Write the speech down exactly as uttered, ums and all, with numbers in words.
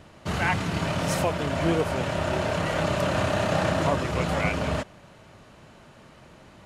Back. It's fucking beautiful. Hardly put tragic.